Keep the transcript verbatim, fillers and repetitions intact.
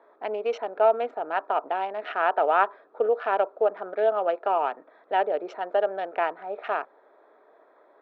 อันนี้ดิฉันก็ไม่สามารถตอบได้นะคะแต่ว่าคุณลูกค้ารบกวนทำเรื่องเอาไว้ก่อนแล้วเดี๋ยวดิฉันจะดำเนินการให้ค่ะ